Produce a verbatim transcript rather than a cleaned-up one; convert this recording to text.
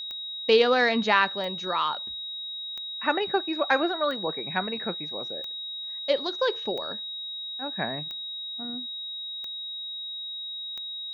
Baylor and Jacqueline drop. How many cookies? I wasn't really looking. How many cookies was it? It looked like four. Okay. Um,